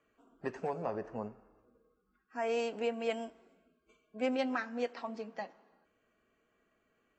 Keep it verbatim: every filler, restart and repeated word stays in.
Việt ngôn mà Việt ngôn. Hay viên miên viên miên mang miệt thông chính tật.